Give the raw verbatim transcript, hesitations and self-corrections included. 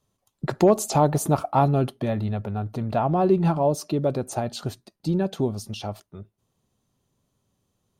Geburtstages nach Arnold Berliner benannt, dem damaligen Herausgeber der Zeitschrift "Die Naturwissenschaften".